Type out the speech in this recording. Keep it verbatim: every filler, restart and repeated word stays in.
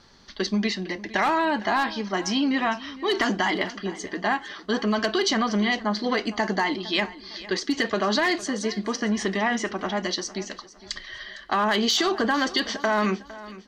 То есть мы пишем для Петра, Дарьи, Владимира, ну и так далее, в принципе, да. Вот это многоточие, оно заменяет нам слово «и так далее». То есть список продолжается, здесь мы просто не собираемся продолжать дальше список. А еще, когда у нас идет...